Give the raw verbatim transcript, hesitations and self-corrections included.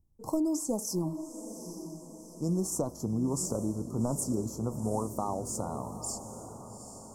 Prononciation. In this section, we will study the pronunciation of more vowel sounds.